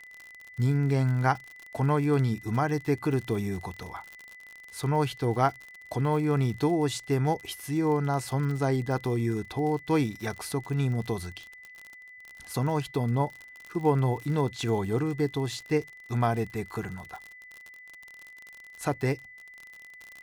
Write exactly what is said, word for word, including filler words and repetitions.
人間がこの世に生まれてくるということは、その人がこの世にどうしても必要な存在だという尊い約束に基づき、その人の父母の命をよるべとして生まれてくるのだ。さて、